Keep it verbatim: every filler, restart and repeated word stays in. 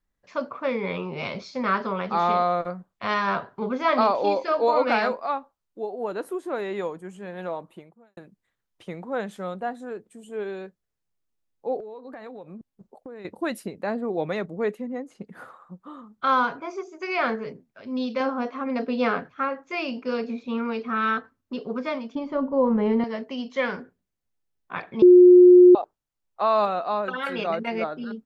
特困人员是哪种呢？就是啊呃，我不知道你啊，听说我我我过没有？感觉啊，我我的宿舍也有，就是那种贫困贫困生，但是就是我我我感觉我们会会请，但是我们也不会天天请。啊，但是是这个样子，呃你的和他们的不一样。他这个就是因为他，你我不知道你听说过没有那个地震，二零哦哦，八年的知道知道，那那个地